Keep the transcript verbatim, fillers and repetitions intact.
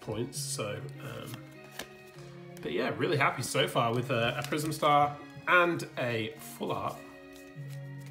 points. So, um, but yeah, really happy so far with a, a Prism Star and a Full Art.